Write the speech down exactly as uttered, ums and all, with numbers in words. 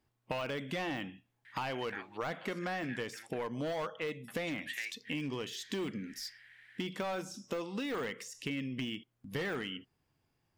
But again, I would recommend this for more advanced English students because the lyrics can be very,